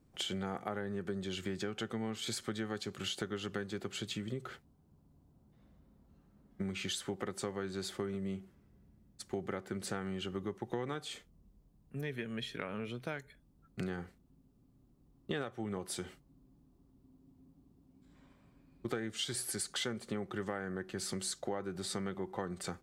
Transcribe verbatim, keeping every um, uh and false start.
Czy na arenie będziesz wiedział, czego możesz się spodziewać, oprócz tego, że będzie to przeciwnik? Musisz współpracować ze swoimi współbratymcami, żeby go pokonać? Nie wiem, myślałem, że tak. Nie. Nie na północy. Tutaj wszyscy skrzętnie ukrywają, jakie są składy do samego końca.